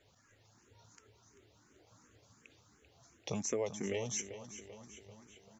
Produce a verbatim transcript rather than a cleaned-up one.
Танцевать умеешь?